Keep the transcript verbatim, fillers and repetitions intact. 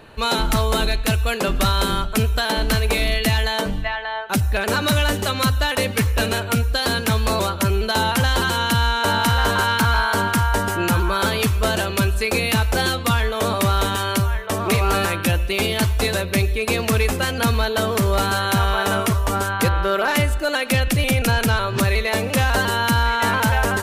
ಅವಾಗ ಕರ್ಕೊಂಡು ಬಾ ಅಂತ ನನಗೆ ಹೇಳ್ಯಾಳ ಅಕ್ಕನ ಮಗಳಂತ ಮಾತಾಡಿ ಬಿಟ್ಟನ ಅಂತ ನಮ್ಮವ ಅಂದಾಳ ನಮ್ಮ ಇಬ್ಬರ ಮನ್ಸಿಗೆ ಆತ ಬಾಳ್ನೋವ ನಿನ್ನ ಗತಿ ಹತ್ತಿದ ಬೆಂಕಿಗೆ ಮುರಿತ ನಮ್ಮಲವ್ವ ಎದ್ದೂರ ಹೈಸ್ಕೂಲ ಗೆಳತಿ ನಾನ ಮರಿಲ್ಯಾಂಗ